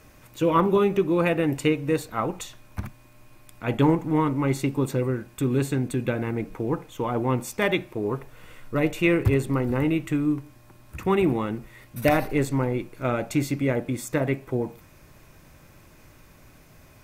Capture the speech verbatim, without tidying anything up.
So I'm going to go ahead and take this out. I don't want my S Q L Server to listen to dynamic port, so I want static port. Right here is my ninety-two dot twenty-one. That is my uh, T C P I P static port.